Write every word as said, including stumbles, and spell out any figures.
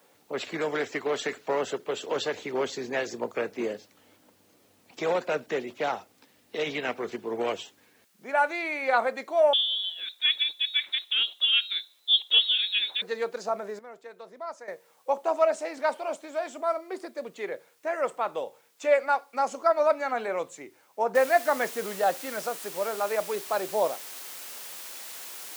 ως κοινοβουλευτικός εκπρόσωπος, ως αρχηγός της Νέας Δημοκρατίας. Και όταν τελικά έγινα πρωθυπουργός. Δηλαδή αφεντικό. Και δύο-τρεις αμεθυσμένους και το θυμάσαι. Οκτώ φορές έχεις γαστρώσει στη ζωή σου, μάλλον μη είστε μου κύριε. Τέλος πάντων. Και να, να σου κάνω εδώ μια άλλη ερώτηση. Ο δεν έκαμε στη δουλειά εκείνες αυτές τις φορές, δηλαδή που έχεις πάρει φόρα.